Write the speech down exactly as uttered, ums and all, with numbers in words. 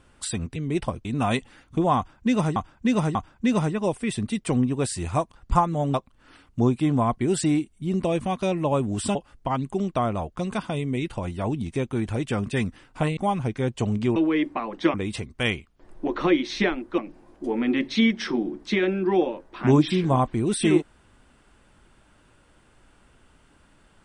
成電美台典禮，佢話呢個係呢個係呢個係一個非常之重要嘅時刻，盼望特。梅建華表示，現代化嘅內湖新辦公大樓更加係美台友誼嘅具體象徵，係關係嘅重要里程碑。我可以向更我們的基礎堅弱。梅建華表示。